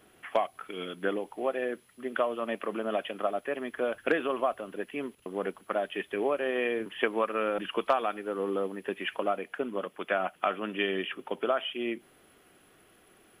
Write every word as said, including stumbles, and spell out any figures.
fac deloc ore din cauza unei probleme la centrala termică, rezolvată între timp. Vor recupera aceste ore, se vor discuta la nivelul unității școlare când vor putea ajunge și copilașii.